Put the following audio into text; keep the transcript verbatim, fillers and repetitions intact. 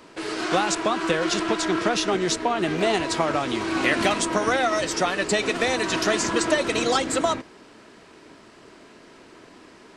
Last bump there, it just puts compression on your spine, and man, it's hard on you. Here comes Pereira. Is trying to take advantage of Tracy's mistake, and he lights him up.